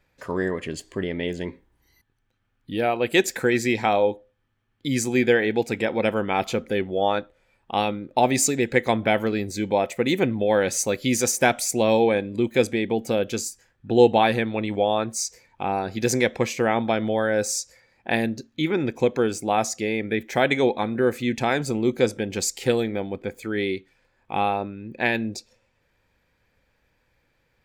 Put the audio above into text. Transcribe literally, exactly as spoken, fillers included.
career, which is pretty amazing. Yeah, like it's crazy how easily they're able to get whatever matchup they want. Um, obviously they pick on Beverly and Zubac, but even Morris, like he's a step slow and Luka's be able to just blow by him when he wants. Uh, he doesn't get pushed around by Morris. And even the Clippers last game, they've tried to go under a few times and Luka's been just killing them with the three. Um, and